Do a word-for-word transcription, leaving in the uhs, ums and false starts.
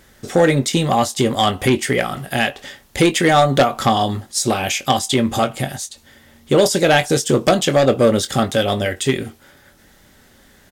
supporting Team Ostium on Patreon at patreon.com slash Ostium Podcast. You'll also get access to a bunch of other bonus content on there too.